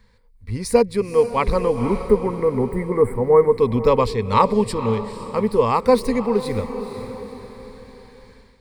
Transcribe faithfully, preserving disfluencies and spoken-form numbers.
ভিসার জন্য পাঠানো গুরুত্বপূর্ণ নথিগুলো সময়মতো দূতাবাসে না পৌঁছনোয় আমি তো আকাশ থেকে পড়েছিলাম!